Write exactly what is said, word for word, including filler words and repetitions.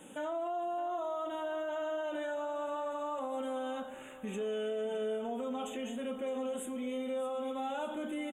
Je m'en veux marcher, je vais le perdre le soulier, ma petite.